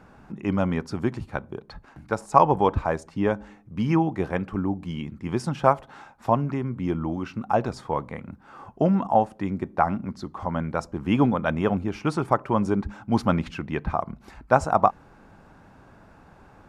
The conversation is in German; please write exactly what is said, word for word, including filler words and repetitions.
immer mehr zur Wirklichkeit wird. Das Zauberwort heißt hier Biogerontologie, die Wissenschaft von den biologischen Altersvorgängen. Um auf den Gedanken zu kommen, dass Bewegung und Ernährung hier Schlüsselfaktoren sind, muss man nicht studiert haben. Das aber